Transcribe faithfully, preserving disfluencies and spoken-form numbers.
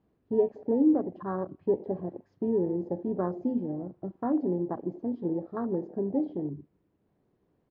He explained that the child appeared to have experienced a febrile seizure, a frightening but essentially harmless condition.